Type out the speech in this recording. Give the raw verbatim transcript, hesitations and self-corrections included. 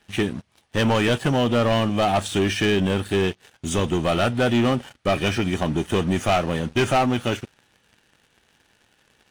که حمایت مادران و افزایش نرخ زاد و ولد در ایران. بقیه شو دیگه خانم دکتر میفرمایند. بفرمایید. خواهش